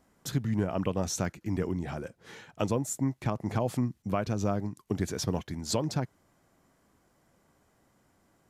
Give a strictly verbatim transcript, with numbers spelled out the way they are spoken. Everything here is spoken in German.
Tribüne am Donnerstag in der Unihalle. Ansonsten Karten kaufen, weitersagen und jetzt erstmal noch den Sonntag.